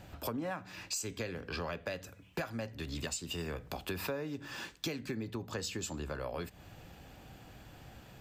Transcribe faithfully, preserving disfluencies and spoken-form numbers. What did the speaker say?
Première, c'est qu'elles, je répète, permettent de diversifier votre portefeuille. Quelques métaux précieux sont des valeurs refuges.